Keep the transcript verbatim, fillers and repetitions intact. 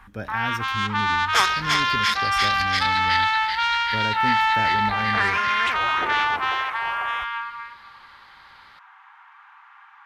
but as a community, I mean, we can express that in our own way. But I think that reminder